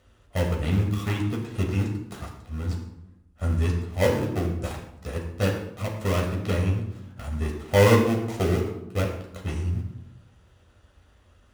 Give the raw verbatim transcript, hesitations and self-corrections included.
of an increase of hideous customers, and this horrible bedstead set upright again, and this horrible court swept clean.